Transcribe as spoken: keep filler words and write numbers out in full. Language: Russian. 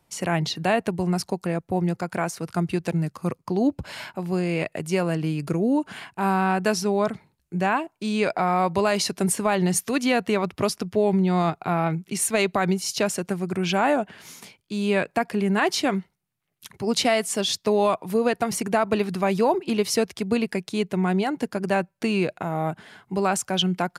раньше, да, это был, насколько я помню, как раз вот компьютерный клуб, вы делали игру «Дозор», да, и а, была еще танцевальная студия, это я вот просто помню а, из своей памяти сейчас это выгружаю, и так или иначе получается, что вы в этом всегда были вдвоем, или все-таки были какие-то моменты, когда ты а, была, скажем так,